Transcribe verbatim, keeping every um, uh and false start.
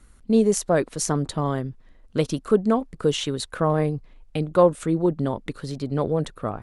Neither spoke for some time. Letty could not because she was crying, and Godfrey would not because he did not want to cry.